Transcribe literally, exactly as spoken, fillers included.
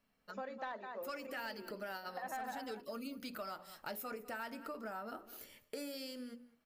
Foro Italico. Foro Italico, bravo. Stavo dicendo olimpico, no, al Foro Italico, bravo. E